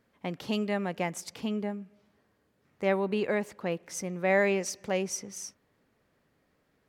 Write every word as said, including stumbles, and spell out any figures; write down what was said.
and kingdom against kingdom. There will be earthquakes in various places.